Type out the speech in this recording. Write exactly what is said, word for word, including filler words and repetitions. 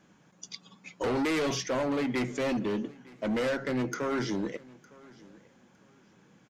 O'Neill strongly defended American incursions in